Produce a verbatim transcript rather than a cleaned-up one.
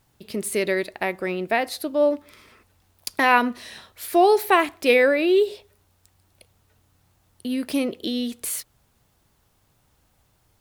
considered a green vegetable. Um, full fat dairy, you can eat